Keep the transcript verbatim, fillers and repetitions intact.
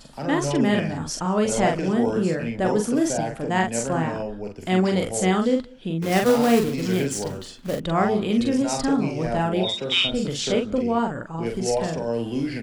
Master Meadowmouse always had one ear that was listening for that slap, and when it sounded, he never waited an instant, but darted into his tunnel without even stopping to shake the water off his coat.